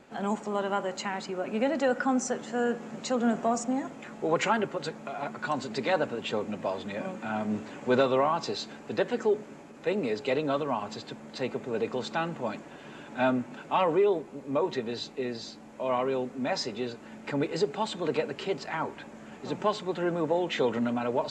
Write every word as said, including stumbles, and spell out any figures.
An awful lot of other charity work. You're going to do a concert for children of Bosnia? Well, we're trying to put a, a concert together for the children of Bosnia mm. um, with other artists. The difficult thing is getting other artists to take a political standpoint. Um, our real motive is, is, or our real message is, can we, is it possible to get the kids out? Is it possible to remove all children, no matter what